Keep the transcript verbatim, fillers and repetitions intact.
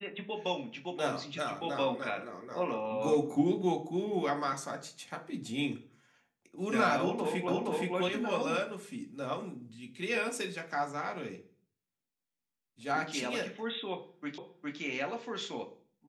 De bobão, de bobão, no Não, sentido de não, não, bobão, não, cara. não, Ô, não, não. louco. Goku, Goku amassou a Tite rapidinho. O Não, ô, Naruto louco, ô, ficou, louco, ficou lógico que não. enrolando, fi. Não, de criança eles já casaram, aí. Já Porque ela que tinha. forçou. Porque, porque ela forçou.